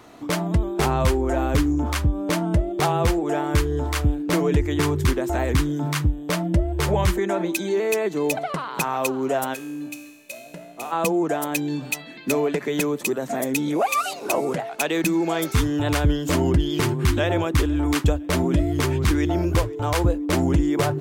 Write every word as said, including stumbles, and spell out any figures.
How old are you? How old are me? No little youth could have style me. One thing on me age, oh. How old are you? How old are me? No little youth could have style me. What you know that? I dey do my thing and I mean surely. Let them a tell you chat holy. She with him got now be holy, but